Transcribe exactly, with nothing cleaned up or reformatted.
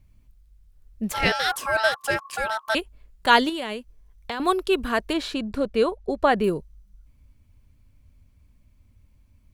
কালিয়ায়, এমনকি ভাতে সিদ্ধতেও উপাদেয়।